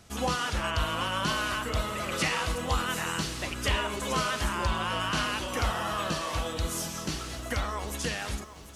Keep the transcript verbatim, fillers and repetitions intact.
Wanna, they just wanna, they just wanna. Girls, girls just